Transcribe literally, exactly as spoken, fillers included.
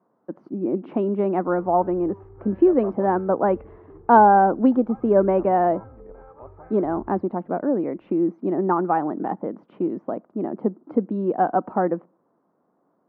that's changing, ever evolving, and it's confusing to them. But like, uh, we get to see Omega, you know, as we talked about earlier, choose, you know, nonviolent methods, choose like, you know, to to be a, a part of